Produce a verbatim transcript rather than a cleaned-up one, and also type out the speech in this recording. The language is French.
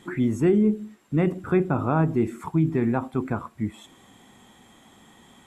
Cuisez, Ned prépara des fruits de l'artocarpus.